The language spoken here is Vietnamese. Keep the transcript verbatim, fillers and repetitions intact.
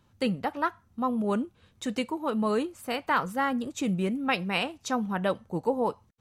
tỉnh Đắk Lắk mong muốn Chủ tịch Quốc hội mới sẽ tạo ra những chuyển biến mạnh mẽ trong hoạt động của Quốc hội.